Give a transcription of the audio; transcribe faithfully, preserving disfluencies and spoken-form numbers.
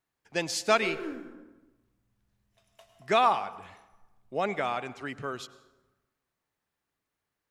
Then study God, one God in three persons.